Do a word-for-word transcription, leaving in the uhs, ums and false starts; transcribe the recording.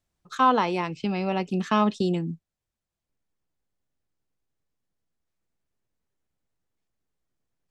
ข้าวหลายอย่างใช่ไหมเวลากินข้าวทีหนึ่ง